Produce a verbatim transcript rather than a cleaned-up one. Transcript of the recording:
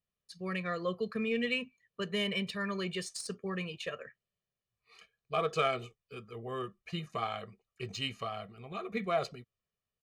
supporting our local community, but then internally just supporting each other. A lot of times the word P five and G five, and a lot of people ask me,